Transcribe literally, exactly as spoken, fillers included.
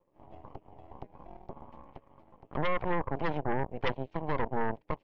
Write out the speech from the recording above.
안녕하세요. 공개시고 유다시 시청자 여러분,